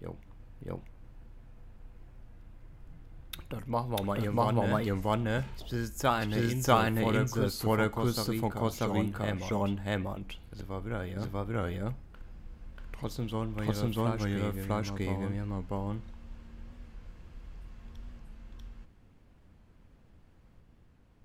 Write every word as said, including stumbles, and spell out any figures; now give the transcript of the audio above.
Jo, jo. Das machen wir mal das irgendwann, machen wir mal irgendwann, ne? Ich besitze eine Insel, eine vor, Insel der vor der Küste von Costa Rica, John, John Hammond. Sie war wieder hier. Sie war wieder hier. Trotzdem sollen wir Trotzdem sollen wir hier Fleischgehege hier mal bauen.